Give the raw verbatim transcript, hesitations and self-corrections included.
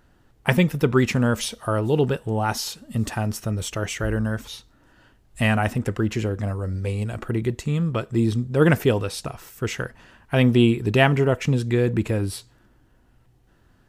I think that the Breacher nerfs are a little bit less intense than the Star Strider nerfs. And I think the Breachers are going to remain a pretty good team, but these they're going to feel this stuff for sure. I think the, the damage reduction is good because